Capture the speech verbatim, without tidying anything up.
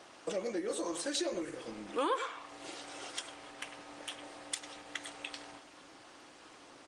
자, 근데 여기서 세 시간 걸리게 하거든요. 어?